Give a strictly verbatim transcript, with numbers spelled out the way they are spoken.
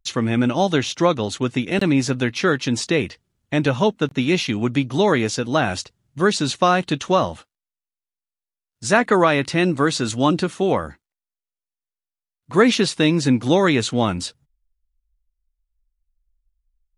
from him in all their struggles with the enemies of their church and state, and to hope that the issue would be glorious at last. Verses five to twelve. Zechariah ten verses one to four. Gracious things and glorious ones,